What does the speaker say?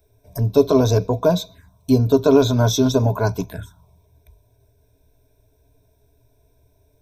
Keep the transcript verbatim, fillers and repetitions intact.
en totes les èpoques i en totes les nacions democràtiques.